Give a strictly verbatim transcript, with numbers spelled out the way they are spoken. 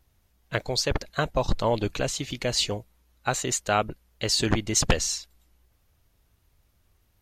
Un concept important de classification, assez stable, est celui d'espèce.